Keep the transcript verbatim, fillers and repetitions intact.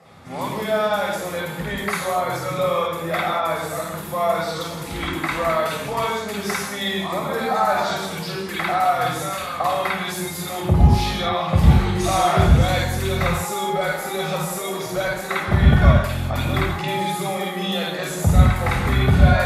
Hungry eyes on that big prize, I love your eyes, sacrifice just to feed the prize. Poison in the speed, under the eyes, just to drip your eyes. I don't listen to no bullshit, I don't do the lies. Back to the hustle, back to the hustle, it's back to the paper. I know the game is only me, I guess it's time for payback.